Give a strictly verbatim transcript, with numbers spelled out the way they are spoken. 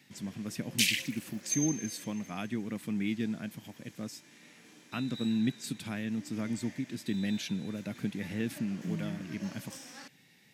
zu machen, was ja auch eine wichtige Funktion ist von Radio oder von Medien, einfach auch etwas anderen mitzuteilen und zu sagen, so geht es den Menschen oder da könnt ihr helfen oder eben einfach